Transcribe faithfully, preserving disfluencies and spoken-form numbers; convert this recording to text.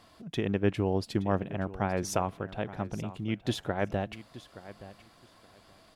to individuals to more of an enterprise software type company. Can you describe that?